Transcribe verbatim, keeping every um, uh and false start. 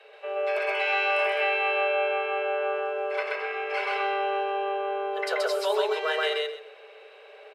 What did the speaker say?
until it's fully blended